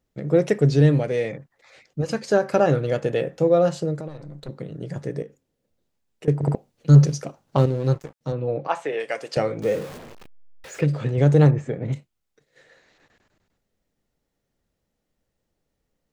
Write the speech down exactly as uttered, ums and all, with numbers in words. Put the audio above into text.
ねこれ結構ジレンマで、めちゃくちゃ辛いの苦手で、唐辛子の辛いのが特に苦手で、結構、なんていうんですか、あの、なんて、あの、汗が出ちゃうんで、結構苦手なんですよね。